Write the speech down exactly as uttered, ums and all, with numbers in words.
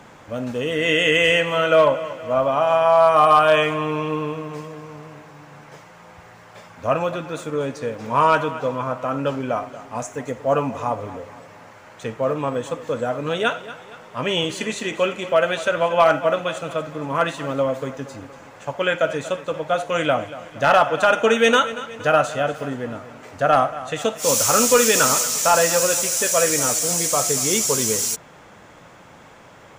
वंदेमलो বাবায়ং। ধর্মযুদ্ধ শুরু হয়েছে, মহাযুদ্ধ মহাতাণ্ডবলীলা আজ থেকে পরম ভাব হইল। সেই পরম ভাবে সত্য জাগরণ হইয়া আমি শ্রী শ্রী কল্কি পরমেশ্বর ভগবান পরম বৈষ্ণব সদ্গুরু মহর্ষি মালবা কইতেছি, সকলের কাছে সত্য প্রকাশ করিলাম। যারা প্রচার করিবে না, যারা শেয়ার করিবে না, যারা সেই সত্য ধারণ করিবে না, তারা এই জগতে টিকতে পারবে না, কুম্ভি পাকে গিয়েই করিবে।